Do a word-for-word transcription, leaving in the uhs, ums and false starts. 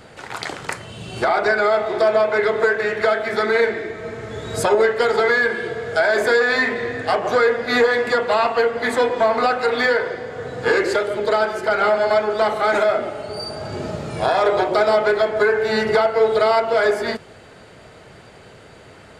याद है ना, कुताला बेगमपेट ईदगाह की जमीन, सौ एकड़ जमीन, ऐसे ही अब जो एमपी है इनके बाप एमपी से मामला कर लिए। एक शख्स उतरा जिसका नाम अमानुल्लाह खान है और कुताला बेगमपेट की ईदगाह पे उतरा तो ऐसी